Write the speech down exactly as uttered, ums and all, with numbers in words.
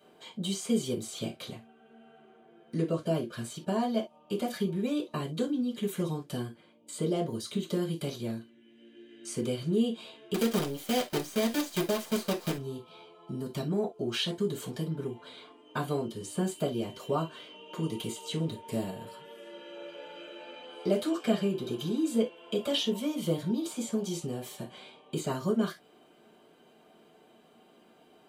du seizième siècle. Le portail principal est attribué à Dominique le Florentin, célèbre sculpteur italien. Ce dernier était en effet au service du pape François Ier, notamment au château de Fontainebleau, avant de s'installer à Troyes pour des questions de chœur. La tour carrée de l'église est achevée vers mille six cent dix-neuf et sa remarque